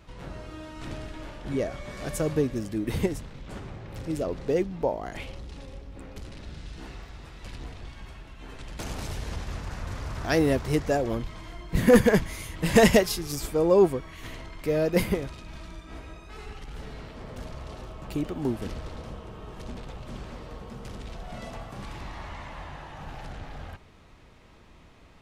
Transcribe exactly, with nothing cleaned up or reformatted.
Yeah, that's how big this dude is. He's a big boy. I didn't have to hit that one. That shit just fell over. God damn. Keep it moving.